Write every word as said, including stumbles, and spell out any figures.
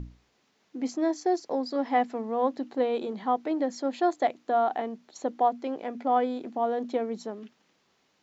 businesses also have A role to play in helping the social sector and supporting employee volunteerism